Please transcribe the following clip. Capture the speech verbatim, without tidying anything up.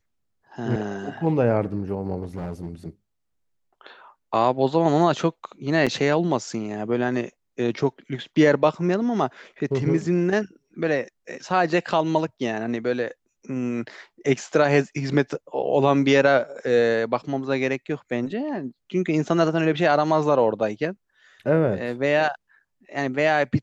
E, o He. konuda yardımcı olmamız lazım bizim. Abi o zaman ona çok yine şey olmasın ya. Böyle hani e, çok lüks bir yer bakmayalım ama işte Hı hı. temizinden böyle e, sadece kalmalık yani. Hani böyle hmm, ekstra hez- hizmet olan bir yere e, bakmamıza gerek yok bence. Yani çünkü insanlar zaten öyle bir şey aramazlar oradayken. Evet. E, veya yani veya bir